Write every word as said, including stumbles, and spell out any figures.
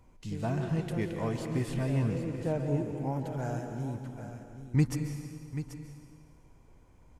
Die Wahrheit wird euch befreien. Mit, mit